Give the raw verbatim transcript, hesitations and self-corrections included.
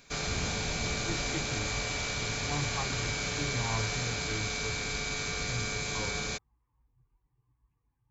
This city is one hundred two miles northeast of Pensacola.